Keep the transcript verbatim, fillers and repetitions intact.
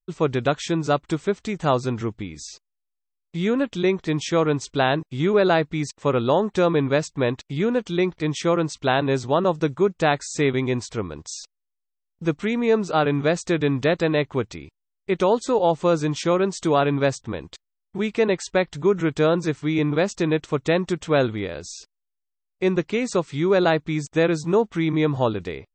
for deductions up to fifty thousand rupees. Unit-linked insurance plan, U L I Ps, for a long-term investment. Unit-linked insurance plan is one of the good tax-saving instruments. The premiums are invested in debt and equity. It also offers insurance to our investment. We can expect good returns if we invest in it for ten to twelve years. In the case of U L I Ps, there is no premium holiday.